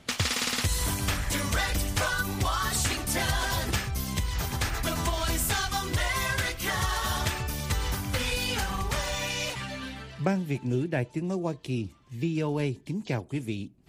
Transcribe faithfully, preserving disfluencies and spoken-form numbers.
Direct from Washington, the voice of America, vê o a. Ban Việt ngữ Đài Tiếng nói Hoa Kỳ, vê o a kính chào quý vị.